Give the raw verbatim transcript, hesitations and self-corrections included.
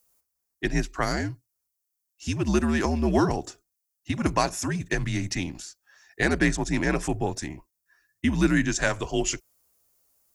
in his prime, he would literally own the world. He would have bought three N B A teams and a baseball team and a football team. He would literally just have the whole Chicago